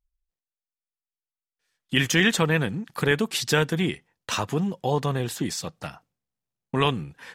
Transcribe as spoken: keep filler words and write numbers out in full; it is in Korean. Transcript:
일주일 전에는 그래도 기자들이 답은 얻어낼 수 있었다. 물론